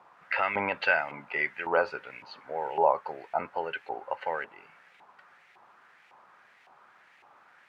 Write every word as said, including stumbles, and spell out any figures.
Becoming a town gave the residents more local and political authority.